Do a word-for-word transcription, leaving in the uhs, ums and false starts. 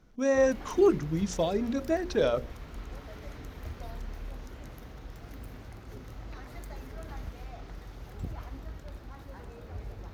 Where could we find a better?